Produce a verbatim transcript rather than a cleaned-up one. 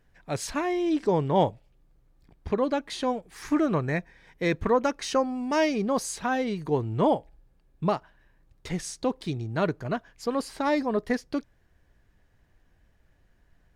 最後のプロダクションフルのね、えー、プロダクション前の最後のまあテスト期になるかな。その最後のテスト